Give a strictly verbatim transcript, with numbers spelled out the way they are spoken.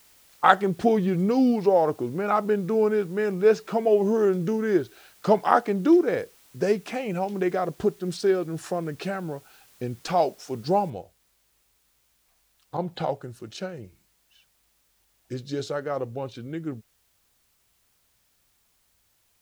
I can pull you news articles. Man, I've been doing this. Man, let's come over here and do this. Come, I can do that. They can't, homie. They got to put themselves in front of the camera and talk for drama. I'm talking for change. It's just I got a bunch of niggas